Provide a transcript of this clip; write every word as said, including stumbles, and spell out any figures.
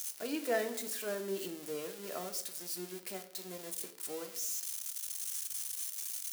"Are you going to throw me in there?" he asked of the Zulu captain in a thick voice.